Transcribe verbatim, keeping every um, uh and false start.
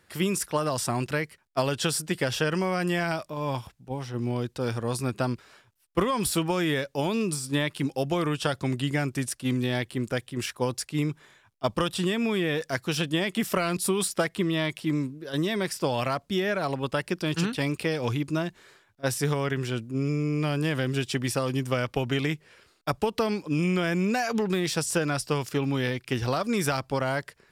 Queen skladal soundtrack, ale čo sa týka šermovania, oh, bože môj, to je hrozné. Tam v prvom súboji je on s nejakým obojručákom gigantickým, nejakým takým škótským a proti nemu je akože nejaký Francúz s takým nejakým, neviem, jak z toho rapier, alebo takéto niečo mm. tenké, ohybné. A si hovorím, že no neviem, že či by sa oni dvaja pobili. A potom no, najobľúbenejšia scéna z toho filmu je, keď hlavný záporák